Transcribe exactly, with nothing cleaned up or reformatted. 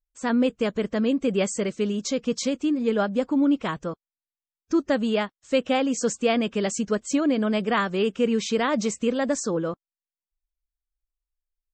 Sa ammette apertamente di essere felice che Cetin glielo abbia comunicato. Tuttavia, Fekeli sostiene che la situazione non è grave e che riuscirà a gestirla da solo.